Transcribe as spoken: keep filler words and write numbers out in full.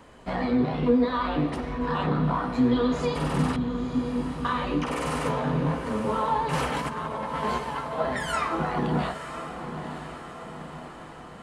And tonight, I'm about to lose it. I don't like the world.